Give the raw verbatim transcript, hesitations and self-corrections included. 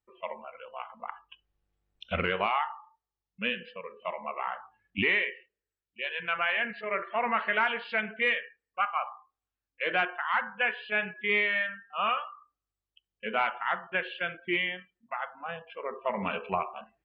الحرمة الرضاعة بعد. الرضاع ما ينشر الحرمة بعد. ليش؟ لأن إنما ينشر الحرمة خلال السنتين فقط. إذا تعدى السنتين ها إذا تعدى السنتين بعد ما ينشر الحرمة إطلاقا.